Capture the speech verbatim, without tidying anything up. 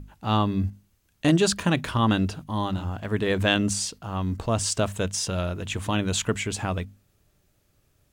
Um, and just kind of comment on uh, everyday events, um, plus stuff that's uh, that you'll find in the scriptures, how they